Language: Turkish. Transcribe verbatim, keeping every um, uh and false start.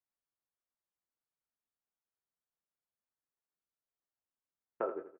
Tabii.